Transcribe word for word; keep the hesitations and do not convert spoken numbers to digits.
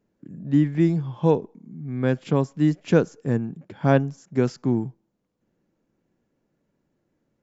Living Hope Methodist Church and Haig Girls' School